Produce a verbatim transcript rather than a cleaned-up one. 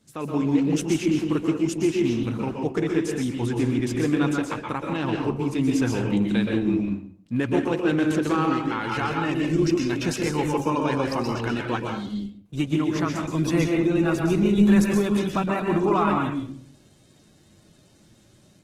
stal boj neúspěšných proti úspěšným, vrchol pokrytectví, pozitivní diskriminace a trapného podbízení se hloupým trendům. Nepoklekneme před vámi a žádné výhrušky na českého fotbalového fanouška neplatí. Jedinou šancí Ondřeje Kudely na zmírnění trestu je případné odvolání.